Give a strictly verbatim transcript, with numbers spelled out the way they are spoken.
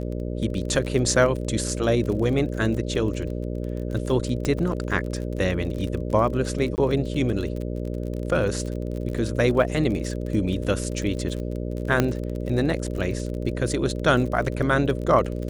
He betook himself to slay the women and the children, and thought he did not act therein either barbarously or inhumanly. First, because they were enemies whom he thus treated, and, in the next place, because it was done by the command of God,